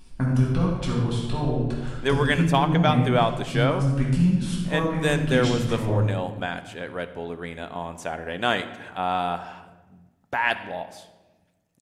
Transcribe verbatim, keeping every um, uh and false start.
And the doctor was told that we're going to talk about throughout the show. And then there was the four nil match at Red Bull Arena on Saturday night. Uh, bad loss.